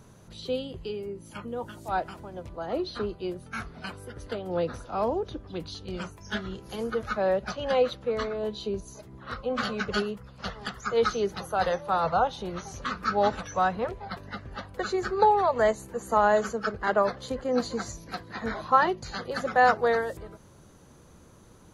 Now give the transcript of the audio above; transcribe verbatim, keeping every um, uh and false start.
She is not quite point of lay. She is sixteen weeks old, which is the end of her teenage period. She's in puberty. There she is beside her father. She's dwarfed by him. But she's more or less the size of an adult chicken. She's, her height is about where it